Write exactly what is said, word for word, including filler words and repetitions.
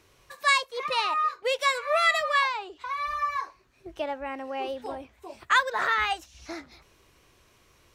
Fighty pit! We gotta run away! Help! We gotta run away, boy. I will hide!